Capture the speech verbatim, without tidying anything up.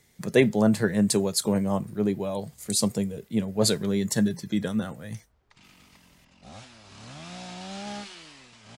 but they blend her into what's going on really well for something that, you know, wasn't really intended to be done that way.